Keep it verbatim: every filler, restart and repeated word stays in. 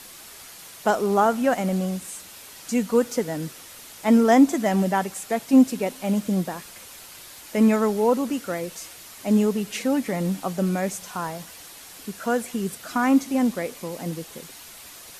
But love your enemies, do good to them, and lend to them without expecting to get anything back. Then your reward will be great, and you will be children of the Most High, because he is kind to the ungrateful and wicked.